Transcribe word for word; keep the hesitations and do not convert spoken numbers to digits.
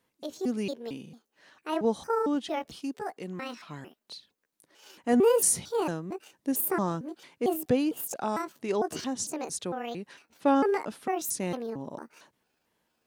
If you lead me, I will hold your people in my heart. And this hymn, the song, is based off the Old Testament story from First Samuel.